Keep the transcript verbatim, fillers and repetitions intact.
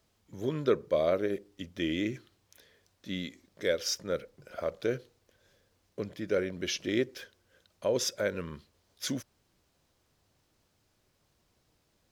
wunderbare Idee, die Gerstner hatte und die darin besteht, aus einem Zufall